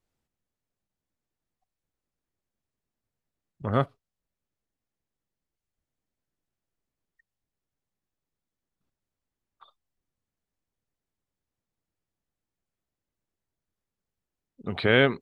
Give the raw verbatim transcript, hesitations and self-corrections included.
Aha. Okay.